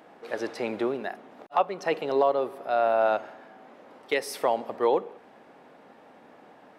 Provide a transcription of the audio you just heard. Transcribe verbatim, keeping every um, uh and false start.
as a team doing that. I've been taking a lot of uh, guests from abroad.